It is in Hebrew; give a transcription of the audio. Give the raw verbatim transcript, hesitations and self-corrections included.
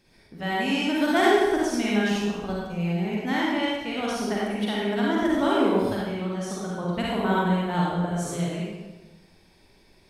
ואני מבדלת את עצמי מהשוק הפרטי, אני מתנהגת, כאילו הסטודנטים שאני מלמדת לא יהיו עורכי דין עוד עשר דקות, בקומה ארבעים וארבע בעזריאלי.